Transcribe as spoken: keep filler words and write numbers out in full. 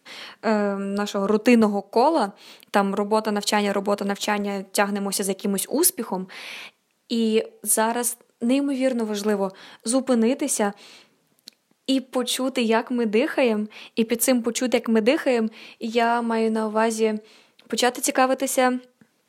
е, нашого рутинного кола, там робота, навчання, робота, навчання, тягнемося за якимось успіхом. І зараз неймовірно важливо зупинитися і почути, як ми дихаємо, і під цим почути, як ми дихаємо, я маю на увазі почати цікавитися